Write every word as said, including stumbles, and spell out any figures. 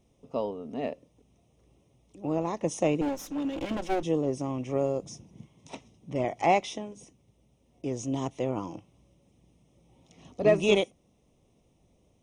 colder than that. Well, I could say this. When an individual is on drugs, their actions is not their own. But you get it.